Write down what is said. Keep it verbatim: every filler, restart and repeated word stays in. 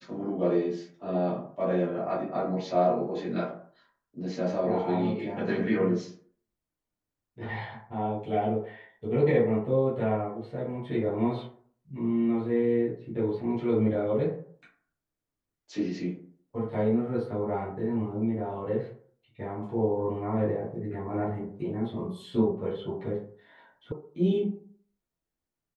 como lugares ah, para ir a, a almorzar o, o cenar, donde sea sabroso Claro, y, y meter claro. frijoles. Ah, claro. Yo creo que de pronto te va a gustar mucho, digamos, mm, no sé si te gustan mucho los miradores, Sí, sí, sí. porque hay unos restaurantes en unos miradores que quedan por una vereda que se llama La Argentina, son súper, súper. Y